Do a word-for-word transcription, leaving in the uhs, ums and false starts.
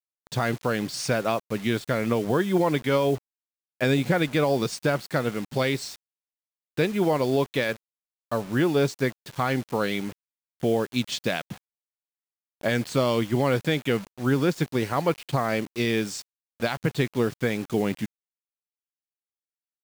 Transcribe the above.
time frame set up, but you just kind of know where you want to go, and then you kind of get all the steps kind of in place. Then you want to look at a realistic time frame for each step. And so you want to think of realistically how much time is that particular thing going to